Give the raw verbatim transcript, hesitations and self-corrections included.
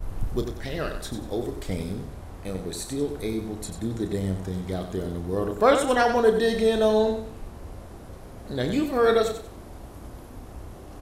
with parents who overcame and were still able to do the damn thing out there in the world. The first one I want to dig in on, now you've heard us